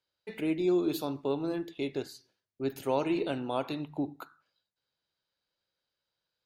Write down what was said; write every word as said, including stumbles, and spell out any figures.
Pirate Radio is on permanent hiatus with Rory and Martin Cooke.